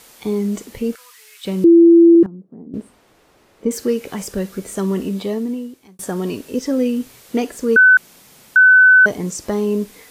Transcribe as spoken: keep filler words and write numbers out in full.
and people who genuinely become friends. This week I spoke with someone in Germany and someone in Italy. Next week and Spain,